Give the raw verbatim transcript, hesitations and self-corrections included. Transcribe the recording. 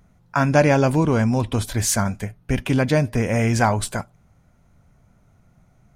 Andare al lavoro è molto stressante perché la gente è esausta.